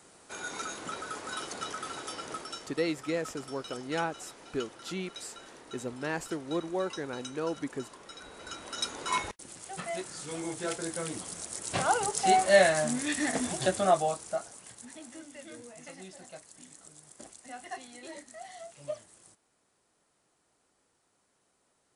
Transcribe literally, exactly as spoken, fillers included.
Today's guest has worked on yachts, built Jeeps, is a master woodworker, and I know because... Sono gonfiate le camine. Oh, ok. Sì, eh, c'è stata una botta. Tutte e due. Ho visto che appili. Che appili.